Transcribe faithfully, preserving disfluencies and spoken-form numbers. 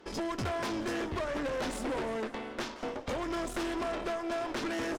Put down the violence, boy. Who no see my down and please